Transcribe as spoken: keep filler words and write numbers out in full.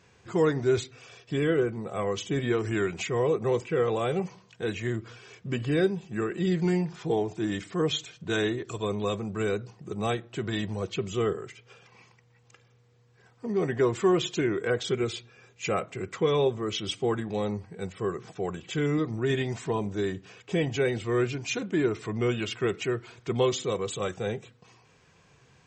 Recording this here in our studio here in Charlotte, North Carolina, as you begin your evening for the first day of unleavened bread, the night to be much observed. I'm going to go first to Exodus chapter twelve, verses forty-one and forty-two. I'm reading from the King James Version. Should be a familiar scripture to most of us, I think.